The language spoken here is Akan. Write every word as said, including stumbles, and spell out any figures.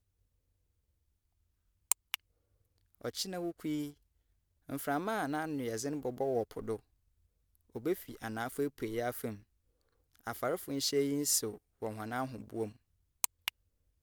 Ɔkyena wuku yi, mframa a n'ano yɛ dzen bɔbɔ wɔ po do. Obefi anafo epuei afam. Afarefo nhyɛn yi nsew wɔ hɔn ahoboa mu.